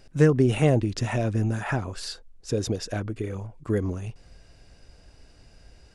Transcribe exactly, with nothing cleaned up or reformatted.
"They'll be handy to have in the house," says Miss Abigail grimly.